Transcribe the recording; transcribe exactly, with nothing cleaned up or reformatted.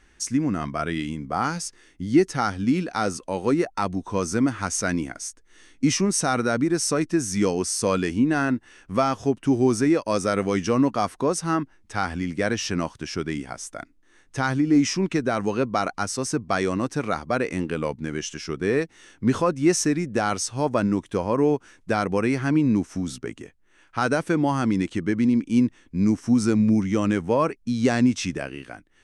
اصلیمونم برای این بحث یه تحلیل از آقای ابوکاظم حسنی هست. ایشون سردبیر سایت ضیاءالصالحینن و خب تو حوزه آذربایجان و قفقاز هم تحلیلگر شناخته شده‌ای هستن. تحلیل ایشون که در واقع بر اساس بیانات رهبر انقلاب نوشته شده، میخواد یه سری درس‌ها و نکته‌ها رو درباره همین نفوذ بگه. هدف ما همینه که ببینیم این نفوذ موریانه‌وار یعنی چی دقیقاً؟